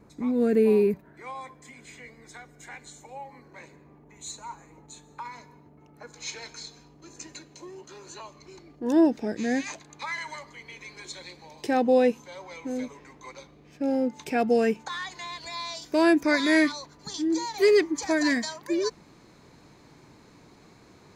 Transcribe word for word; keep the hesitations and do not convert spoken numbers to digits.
Woody. Your teachings have transformed me. Besides, I have checks with little poodles on them. Oh, partner. I won't be needing this anymore. Cowboy. Farewell, oh. fellow do-gooder. Fellow cowboy. Bye, Man Ray. Bye, partner. Wow, we did it, did it partner.